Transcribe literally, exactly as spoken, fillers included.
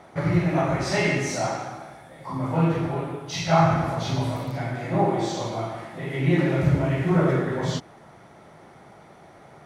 capire nella presenza, come a volte ci capita, facciamo fatica anche noi, insomma, e, e lì nella prima lettura avevo